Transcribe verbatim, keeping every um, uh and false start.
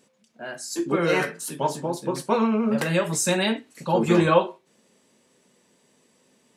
Uh, super, echt, super, super, super, super. We hebben er heel veel zin in. Ik hoop jullie ook.